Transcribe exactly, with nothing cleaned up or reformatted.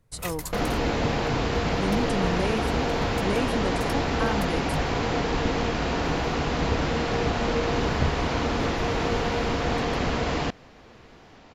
ogen. We moeten een leven, leven dat God aanbidt.